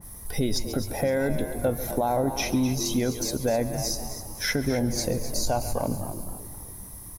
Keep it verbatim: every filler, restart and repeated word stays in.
Paste prepared of flour, cheese, yolks of eggs, sugar and saffron.